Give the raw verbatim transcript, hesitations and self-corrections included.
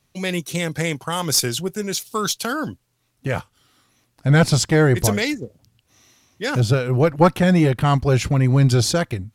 many campaign promises within his first term. Yeah. And that's a scary part. It's amazing. Yeah. Is, uh, what, what can he accomplish when he wins a second?